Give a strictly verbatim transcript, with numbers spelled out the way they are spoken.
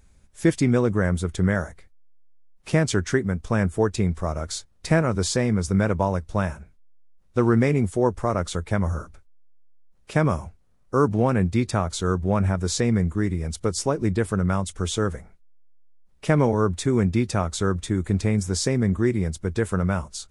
fifty milligrams of turmeric. Cancer Treatment Plan fourteen products, ten are the same as the metabolic plan. The remaining four products are ChemoHerb. Chemo, Herb one and Detox Herb one have the same ingredients but slightly different amounts per serving. Chemo Herb two and Detox Herb two contains the same ingredients but different amounts.